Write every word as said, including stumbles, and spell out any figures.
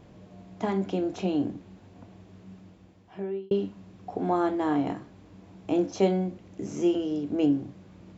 Tan Kim Ching, Hri Kumar Nair and Chen Zhiming